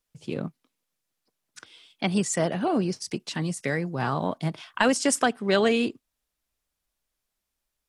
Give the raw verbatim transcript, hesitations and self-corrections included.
with you. And he said, oh, you speak Chinese very well. And I was just like really